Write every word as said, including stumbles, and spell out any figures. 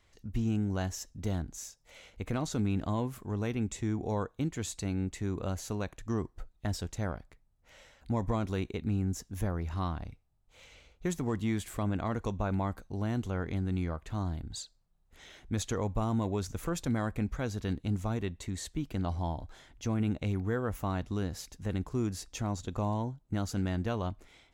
being less dense. It can also mean of, relating to, or interesting to a select group, esoteric. More broadly, it means very high. Here's the word used from an article by Mark Landler in the New York Times. Mister Obama was the first American president invited to speak in the hall, joining a rarefied list that includes Charles de Gaulle, Nelson Mandela,